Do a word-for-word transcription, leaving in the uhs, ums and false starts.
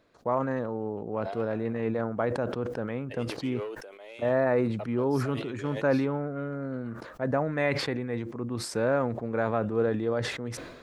qual, né? O, o ator ali, né? Ele é um baita ator também, tanto que H B O também, é a a H B O produção é junto, junta ali gigante. um, um- vai dar um match ali, né? De produção com gravador ali. Eu acho que um